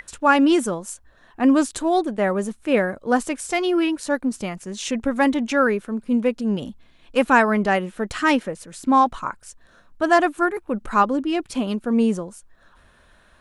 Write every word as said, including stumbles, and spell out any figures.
why measles, and was told that there was a fear lest extenuating circumstances should prevent a jury from convicting me if I were indicted for typhus or smallpox, but that a verdict would probably be obtained for measles.